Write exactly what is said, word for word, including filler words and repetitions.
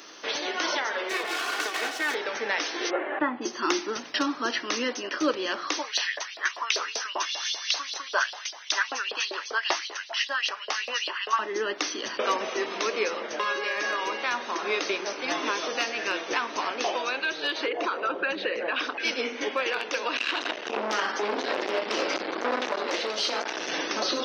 皮子馅儿的月饼，整个馅儿里都是奶皮子。半底糖子装合成月饼特别厚实，然后有一种酥酥的，然后有一点油的感觉。吃的时候那个月饼还冒着热气。高级福鼎莲蓉蛋黄月饼，经常是在那个蛋黄里，我们都是谁抢都分谁的，弟弟不会让着我。哇，我们这边的同学就是